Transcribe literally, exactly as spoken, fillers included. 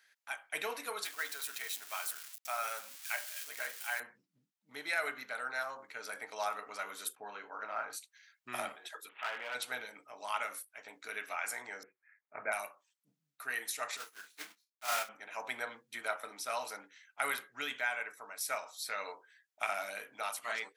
I, I don't think I was a great dissertation advisor. Um, I, like I, I, maybe I would be better now because I think a lot of it was I was just poorly organized mm. um, in terms of time management, and a lot of I think good advising is about creating structure for your students um, and helping them do that for themselves. And I was really bad at it for myself. So uh, not surprisingly,